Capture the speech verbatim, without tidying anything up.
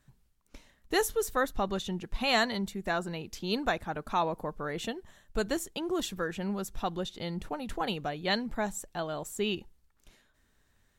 This was first published in Japan in two thousand eighteen by Kadokawa Corporation, but this English version was published in twenty twenty by Yen Press L L C.